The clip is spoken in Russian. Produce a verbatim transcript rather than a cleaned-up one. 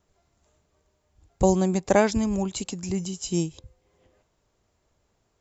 полнометражные мультики для детей